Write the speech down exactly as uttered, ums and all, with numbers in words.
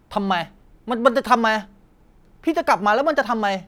ทำไมมันมันจะทำไมพี่จะกลับมาแล้วมันจะทำไม